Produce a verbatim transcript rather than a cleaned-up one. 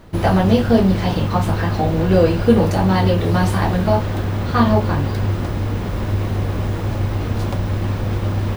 แต่มันไม่เคยมีใครเห็นความสำคัญของหนูเลยคือหนูจะมาเร็วหรือมาสายมันก็ค่าเท่ากัน